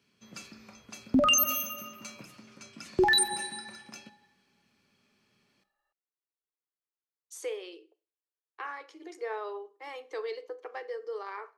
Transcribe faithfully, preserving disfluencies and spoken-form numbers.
Sei. Ai, que legal. É, então ele tá trabalhando lá